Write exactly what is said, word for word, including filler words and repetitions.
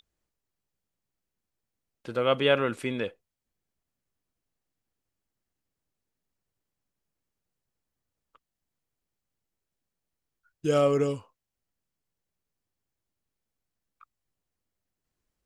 Te toca pillarlo el finde. Ya, bro.